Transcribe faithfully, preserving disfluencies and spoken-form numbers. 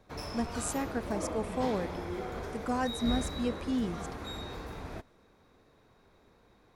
Let the sacrifice go forward. The gods must be appeased.